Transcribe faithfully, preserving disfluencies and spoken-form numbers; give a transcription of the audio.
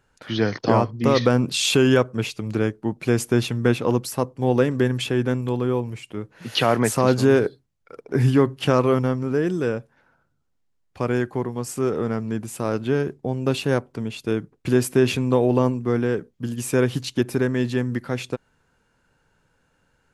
Güzel, Ya tamam. hatta Bir ben şey yapmıştım, direkt bu PlayStation beş alıp satma olayım benim şeyden dolayı olmuştu. bir kâr mı ettin sonra? Sadece yok, kar önemli değil de parayı koruması önemliydi sadece. Onu da şey yaptım işte, PlayStation'da olan böyle bilgisayara hiç getiremeyeceğim birkaç